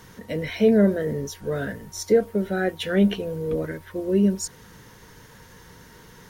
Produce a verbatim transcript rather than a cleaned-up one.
and Hingerman's Run still provide drinking water for Williamson.